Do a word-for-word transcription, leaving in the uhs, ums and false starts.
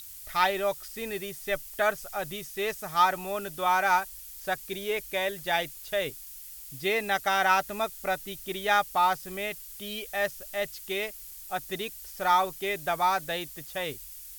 Thyroxine receptors अधिशेष hormone द्वारा सक्रिय कयल जाइत छै, जे नकारात्मक प्रतिक्रिया पाशमे टीएसएच के अतिरिक्त स्रावके दबा दैत छै।